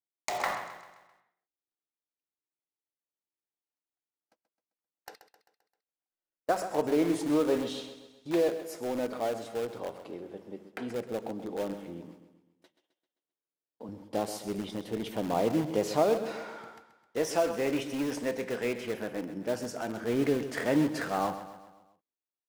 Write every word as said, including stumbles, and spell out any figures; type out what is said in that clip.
Das Problem ist nur, wenn ich hier zweihundertdreißig Volt drauf gebe, wird mit dieser Block um die Ohren fliegen. Und das will ich natürlich vermeiden. Deshalb, deshalb werde ich dieses nette Gerät hier verwenden. Das ist ein Regeltrenntrab.